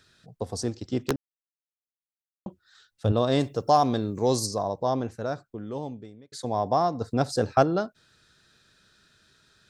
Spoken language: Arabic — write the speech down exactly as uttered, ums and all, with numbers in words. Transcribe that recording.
وتفاصيل كتير كده. فاللي هو ايه، انت طعم الرز على طعم الفراخ كلهم بيميكسوا مع بعض في نفس الحله.